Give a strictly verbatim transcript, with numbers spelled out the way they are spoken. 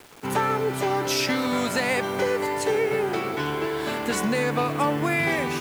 Time to choose a fifteen. There's never a wish